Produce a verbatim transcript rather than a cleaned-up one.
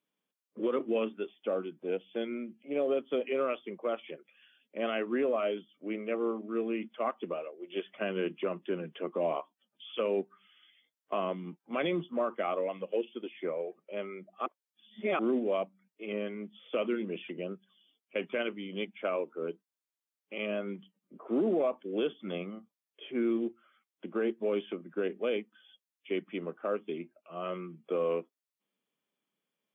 what it was that started this. And, you know, that's an interesting question. And I realized we never really talked about it. We just kind of jumped in and took off. So um, my name is Mark Otto. I'm the host of the show. And I grew up in southern Michigan, had kind of a unique childhood, and grew up listening to the great voice of the Great Lakes, J P McCarthy, on the